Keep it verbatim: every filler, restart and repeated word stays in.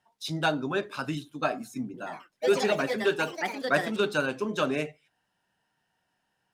진단금을 받으실 수가 있습니다. 그래서 제가 말씀드렸잖아요. 말씀드렸잖아요. 좀 전에